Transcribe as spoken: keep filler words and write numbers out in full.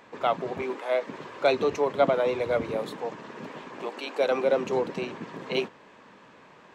काकू को भी उठाया। कल तो चोट का पता नहीं लगा भैया उसको, क्योंकि गरम गरम चोट थी। एक